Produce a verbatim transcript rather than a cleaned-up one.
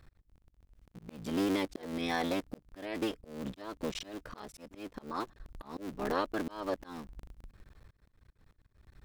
बिजली नै चलने आह्ले कुक्करै दी ऊर्जा कुशल खासियतें थमां अ'ऊं बड़ा प्रभावत आं।